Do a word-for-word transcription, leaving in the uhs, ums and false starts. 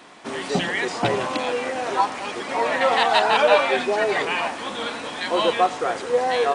Are you serious? Oh, yeah. Oh, the bus driver. Yeah.